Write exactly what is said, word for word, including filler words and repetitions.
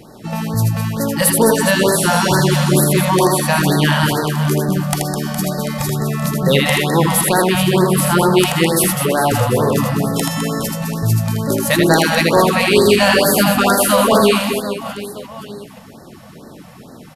Después de los años que hemos caminado, tenemos caminos aún inexplorados, sendas recorridas a paso